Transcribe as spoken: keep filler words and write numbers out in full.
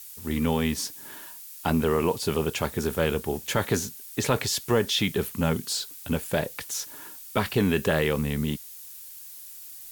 Renoise, and there are lots of other trackers available. Trackers, it's like a spreadsheet of notes and effects back in the day on the Amiga.